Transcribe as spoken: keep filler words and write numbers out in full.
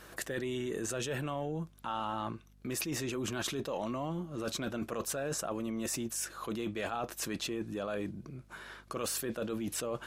který zažehnou a myslí si, že už našli to ono, začne ten proces a oni měsíc chodí běhat, cvičit, dělají crossfit a doví co